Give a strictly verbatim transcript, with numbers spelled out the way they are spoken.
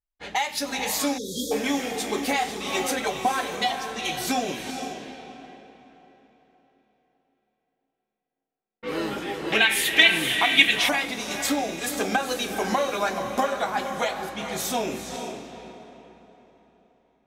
Actually assume you immune to a casualty until your body naturally exudes. When I spit, I'm giving tragedy a tune. It's the melody for murder, like a burger, how you rappers be consumed.